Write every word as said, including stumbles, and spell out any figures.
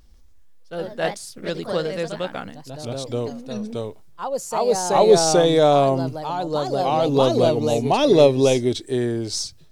So, so that's, that's really cool, cool that there's a book on it. That's, that's dope. dope. That's dope. I would say. I would say. I, would say um, I love. I love. I love. I love. My love language is